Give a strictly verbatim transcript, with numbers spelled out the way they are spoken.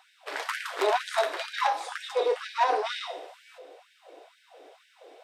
मेरा सबकी बात सुनने के लिए तैयार है।